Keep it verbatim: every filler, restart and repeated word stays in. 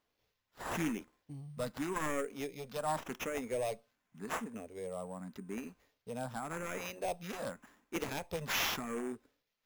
feeling. Mm. But you are you, you get off the train, you go like, this is not where I wanted to be. You know, how did I end up here? It happens so